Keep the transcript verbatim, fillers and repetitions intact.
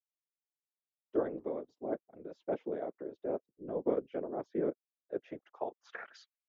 During Voev's life, and especially after his death, Nova Generacia achieved cult status.